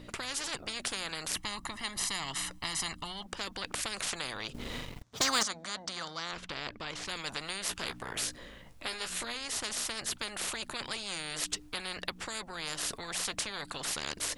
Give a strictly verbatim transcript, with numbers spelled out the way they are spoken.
President Buchanan spoke of himself as an old public functionary. He was a good deal laughed at by some of the newspapers, and the phrase has since been frequently used in an opprobrious or satirical sense.